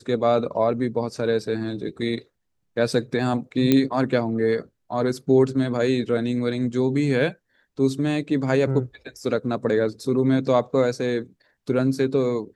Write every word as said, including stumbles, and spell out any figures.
उसके बाद और भी बहुत सारे ऐसे हैं जो कि कह सकते हैं आप कि और क्या होंगे। और स्पोर्ट्स में भाई रनिंग वनिंग जो भी है, तो उसमें है कि भाई आपको हम्म। पेशेंस तो रखना पड़ेगा। शुरू में तो आपको ऐसे तुरंत से तो